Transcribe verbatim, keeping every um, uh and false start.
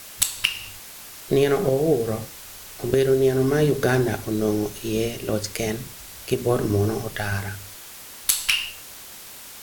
Nino Ouru obedo nino ma Uganda onongo iye loc ken ki bot muno otara.